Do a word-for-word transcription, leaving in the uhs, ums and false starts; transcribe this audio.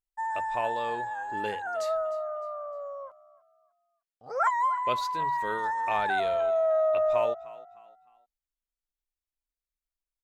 Apollo Lit. Bustin' Fur Audio. Apollo.